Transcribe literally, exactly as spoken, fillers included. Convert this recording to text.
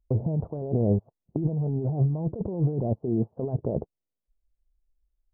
will hint where it is, even when you have multiple vertices selected.